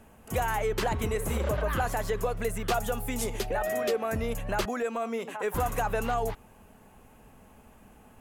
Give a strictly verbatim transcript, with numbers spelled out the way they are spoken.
Gars et black in the sea. Flash à j'ai god plaisir, pap j'en fini. Na boule money, na boule mami. Et femme qu'avec moi ou